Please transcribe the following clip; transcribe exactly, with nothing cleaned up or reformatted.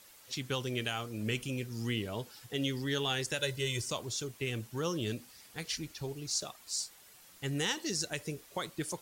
actually building it out and making it real, and you realize that idea you thought was so damn brilliant actually totally sucks. And that is, I think, quite difficult